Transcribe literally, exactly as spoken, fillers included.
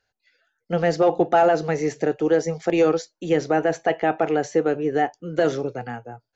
Només va ocupar les magistratures inferiors i es va destacar per la seva vida desordenada.